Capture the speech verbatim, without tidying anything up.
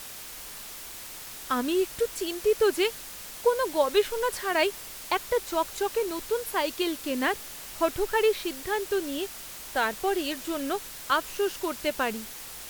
আমি একটু চিন্তিত যে কোনো গবেষণা ছাড়াই একটা চকচকে নতুন সাইকেল কেনার হঠকারি সিদ্ধান্ত নিয়ে তারপর এর জন্য আফসোস করতে পারি।